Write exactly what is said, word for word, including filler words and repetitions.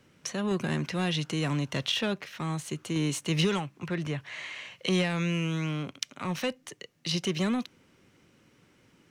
cerveau quand même, tu vois, j'étais en état de choc, enfin, c'était, c'était violent, on peut le dire. Et euh, en fait, j'étais bien entourée.